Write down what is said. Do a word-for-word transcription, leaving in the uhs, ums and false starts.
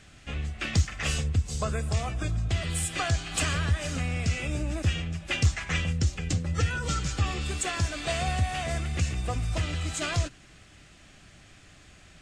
But they fought with expert timing. There were funky China men from funky China.